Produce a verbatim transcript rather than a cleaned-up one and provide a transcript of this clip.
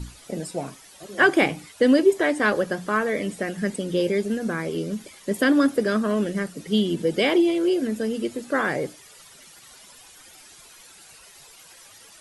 in the swamp. Okay, the movie starts out with a father and son hunting gators in the bayou. The son wants to go home and has to pee, but daddy ain't leaving until he gets his prize.